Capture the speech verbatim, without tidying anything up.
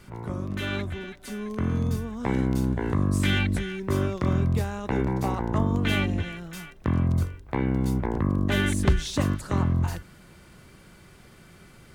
Comme un vautour, si tu ne regardes pas en l'air, elle se jettera à